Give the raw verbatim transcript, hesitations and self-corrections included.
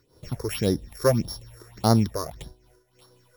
Push eight front and back.